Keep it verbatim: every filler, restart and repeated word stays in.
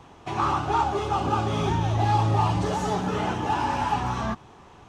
A vida pra mim é a morte surpreender.